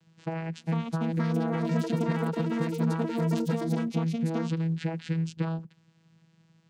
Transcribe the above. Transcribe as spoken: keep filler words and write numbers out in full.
Injections stopped.